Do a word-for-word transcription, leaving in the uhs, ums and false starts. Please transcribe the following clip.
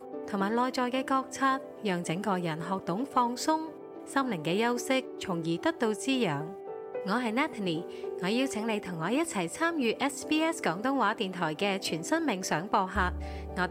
同埋內在嘅覺察，讓整個人學懂放鬆，心靈嘅休息，從而得到滋養。我係 Natalie， 我邀請你同我一齊參與 S B S 廣東話電台嘅全新冥想播客。我